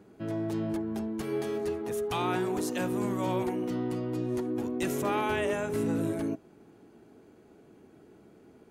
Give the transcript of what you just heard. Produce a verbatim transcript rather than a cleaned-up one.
If I was ever wrong, or if I ever